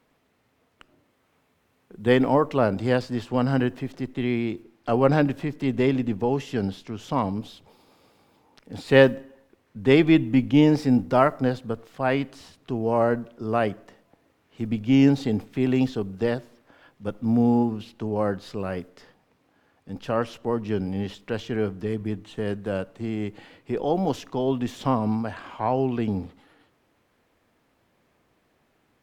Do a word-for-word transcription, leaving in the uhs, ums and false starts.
Dane Ortland, he has this one hundred fifty-three, uh, one hundred fifty daily devotions through Psalms. It said, David begins in darkness but fights toward light. He begins in feelings of death but moves towards light. And Charles Spurgeon, in his Treasury of David, said that he, he almost called this psalm a howling